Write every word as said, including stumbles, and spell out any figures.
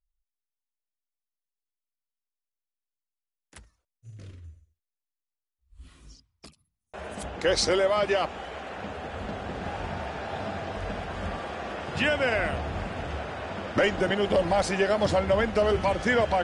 Que se le vaya. Jenner. veinte minutos más y llegamos al noventa del partido.